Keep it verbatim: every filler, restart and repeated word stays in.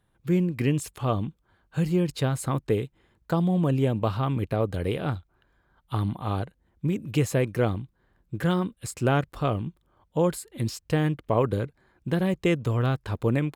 Wingreens farm ᱦᱟᱹᱲᱭᱟᱹᱨ ᱪᱟ ᱥᱟᱣᱛᱮ ᱠᱟᱢᱳᱢᱟᱭᱤᱞ ᱵᱟᱦᱟ ᱢᱮᱴᱟᱣ ᱫᱟᱲᱮᱭᱟᱜᱼᱟ ᱟᱢ ᱟᱨ ᱢᱤᱛᱜᱮᱥᱟᱭ ᱜᱨᱟᱢ, ᱜᱨᱟᱢ ᱥᱞᱟᱨᱨᱯ ᱯᱷᱟᱨᱢ ᱣᱴᱚᱥ ᱤᱱᱥᱴᱮᱱᱰ ᱯᱟᱣᱰᱟᱨ ᱫᱟᱨᱟᱭᱛᱮ ᱫᱚᱲᱦᱟ ᱛᱷᱟᱯᱚᱱᱮᱢ